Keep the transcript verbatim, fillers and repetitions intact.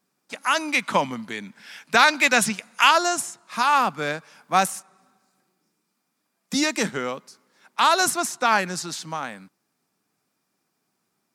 ich angekommen bin. Danke, dass ich alles habe, was dir gehört. Alles, was dein ist, ist mein.